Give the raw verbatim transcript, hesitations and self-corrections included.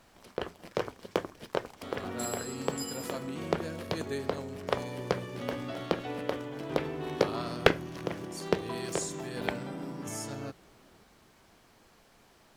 Para entre a família perder não ter mais esperança.